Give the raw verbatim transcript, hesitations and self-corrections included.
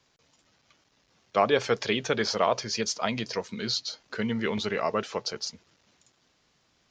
Da der Vertreter des Rates jetzt eingetroffen ist, können wir unsere Arbeit fortsetzen.